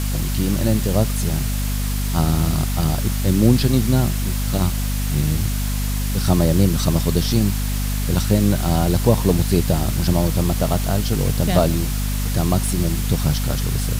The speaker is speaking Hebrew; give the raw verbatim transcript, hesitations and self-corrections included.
מגיעים אל האינטראקציה, האמון שנבנה נדחה בכמה ימים, בכמה חודשים, ולכן הלקוח לא מוציא את, כמו שאמרנו, את המטרת על שלו, את ה-value, את המקסימום בתוך ההשקעה שלו בסדר.